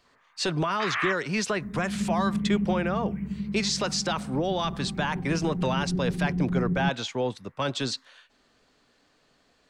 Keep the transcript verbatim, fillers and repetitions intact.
Said Myles Garrett, he's like Brett Favre two point oh. He just lets stuff roll off his back. He doesn't let the last play affect him, good or bad, just rolls with the punches.